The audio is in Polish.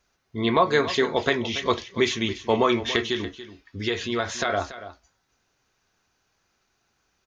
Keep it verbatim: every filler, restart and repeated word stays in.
Nie mogę się opędzić od myśli o moim przyjacielu, wyjaśniła Sara.